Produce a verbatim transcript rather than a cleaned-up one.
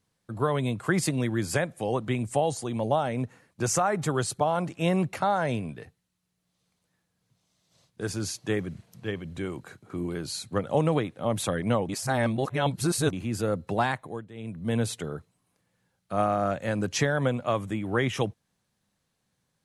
growing increasingly resentful at being falsely maligned, decide to respond in kind. This is David David Duke, who is running. Oh, no, wait. Oh, I'm sorry. No, Sam. He's a black ordained minister uh, and the chairman of the racial